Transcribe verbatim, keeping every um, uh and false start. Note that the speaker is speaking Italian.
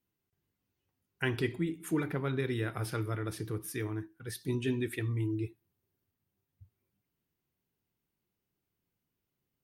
Anche qui fu la cavalleria a salvare la situazione, respingendo i fiamminghi.